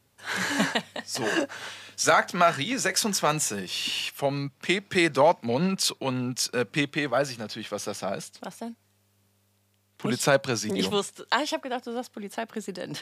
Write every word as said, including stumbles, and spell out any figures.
So, sagt Marie, sechsundzwanzig, vom P P Dortmund. Und äh, P P weiß ich natürlich, was das heißt. Was denn? Polizeipräsidium. Ich wusste. Ah, ich habe gedacht, du sagst Polizeipräsident.